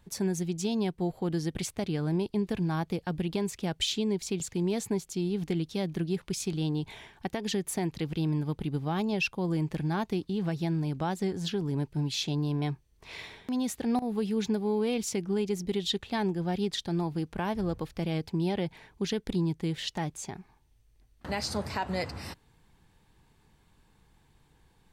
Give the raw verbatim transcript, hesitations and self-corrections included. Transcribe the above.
на заведения по уходу за престарелыми, интернаты, аборигенские общины в сельской местности и вдалеке от других поселений, а также центры временного пребывания, школы-интернаты и военные базы с жилыми помещениями. Министр Нового Южного Уэльса Глэдис Береджиклян говорит, что новые правила повторяют меры, уже принятые в штате.